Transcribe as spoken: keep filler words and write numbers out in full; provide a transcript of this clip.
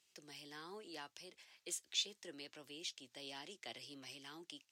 तो महिलाओं या फिर इस क्षेत्र में प्रवेश की तैयारी कर रही महिलाओं की